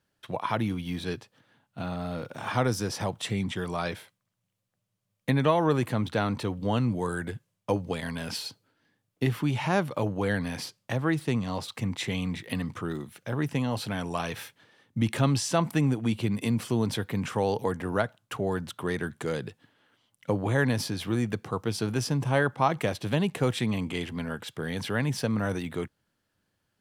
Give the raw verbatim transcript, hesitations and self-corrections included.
How do you use it? Uh, how does this help change your life? And it all really comes down to one word: awareness. If we have awareness, everything else can change and improve. Everything else in our life becomes something that we can influence or control or direct towards greater good. Awareness is really the purpose of this entire podcast, of any coaching engagement or experience or any seminar that you go to.